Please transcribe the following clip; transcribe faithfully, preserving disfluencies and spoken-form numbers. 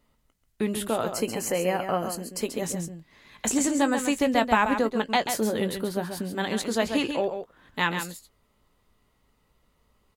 ønsker og ting og sager og sådan ting, jeg sådan... Altså ligesom da man fik den der Barbie-dukke, man altid havde ønsket sig. Sådan, man har ønsket sig et helt år nærmest.